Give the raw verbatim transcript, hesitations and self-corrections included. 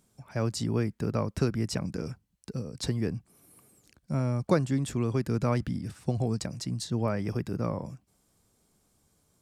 还有几位得到特别奖的呃成员。呃，冠军除了会得到一笔丰厚的奖金之外，也会得到